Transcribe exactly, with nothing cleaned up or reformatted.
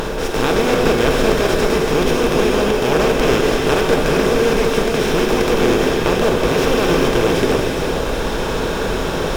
আমি একটা ব্যবসার কাছ থেকে প্রচুর পরিমাণে অর্ডার পেয়ে আর একটা দীর্ঘমেয়াদী চুক্তি সই করতে পেরে আমরা ভীষণ আনন্দ করেছিলাম।